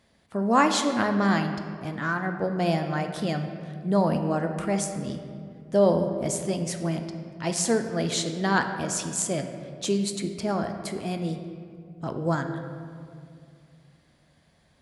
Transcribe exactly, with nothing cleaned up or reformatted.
For why should I mind an honorable man like him knowing what oppressed me, though, as things went, I certainly should not, as he said, choose to tell it to any but one.